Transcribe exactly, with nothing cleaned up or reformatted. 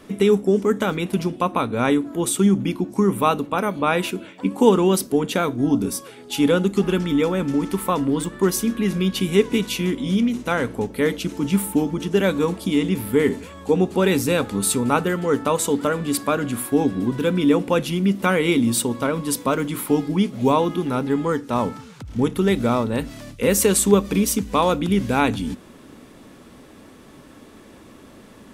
Tem o comportamento de um papagaio, possui o bico curvado para baixo e coroas pontiagudas, tirando que o Dramilhão é muito famoso por simplesmente repetir e imitar qualquer tipo de fogo de dragão que ele ver. Como por exemplo, se o Nadar Mortal soltar um disparo de fogo, o Dramilhão pode imitar ele e soltar um disparo de fogo igual ao do Nadar Mortal. Muito legal, né? Essa é a sua principal habilidade.